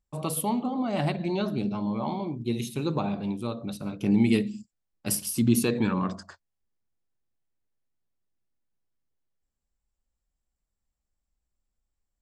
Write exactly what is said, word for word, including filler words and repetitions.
hafta sondu ama ya her gün yazmıyordu ama ama geliştirdi bayağı beni zaten mesela kendimi gel eskisi gibi hissetmiyorum artık.